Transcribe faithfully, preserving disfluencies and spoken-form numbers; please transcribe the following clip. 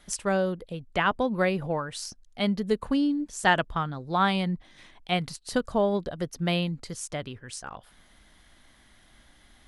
rode a dapple gray horse, and the queen sat upon a lion and took hold of its mane to steady herself.